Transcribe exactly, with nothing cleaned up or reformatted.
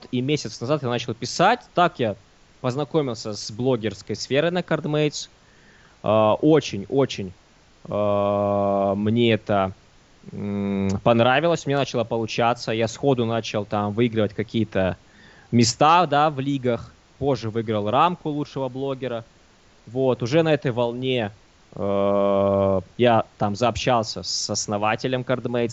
и месяц назад я начал писать. Так я познакомился с блогерской сферой на Cardmates. Очень-очень мне это понравилось, мне начало получаться. Я сходу начал там выигрывать какие-то места, да, в лигах. Позже выиграл рамку лучшего блогера. Вот, уже на этой волне э, я там заобщался с основателем Cardmates.